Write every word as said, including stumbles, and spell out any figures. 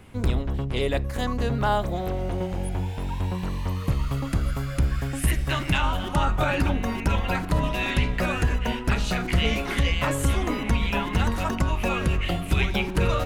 Et la crème de marron. C'est un arbre à ballon dans la cour de l'école. À chaque récréation, il en attrape au vol. Voyez comme